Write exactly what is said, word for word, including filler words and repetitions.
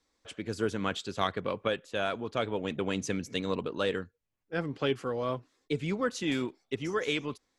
because there isn't much to talk about, but uh, we'll talk about Wayne, the Wayne Simmonds thing a little bit later. They haven't played for a while. If you were to, if you were able to